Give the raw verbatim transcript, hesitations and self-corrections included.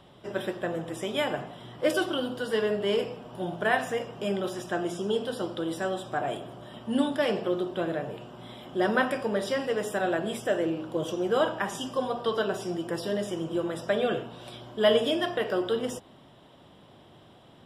perfectamente sellada. Estos productos deben de comprarse en los establecimientos autorizados para ello, nunca en producto a granel. La marca comercial debe estar a la vista del consumidor, así como todas las indicaciones en idioma español. La leyenda precautoria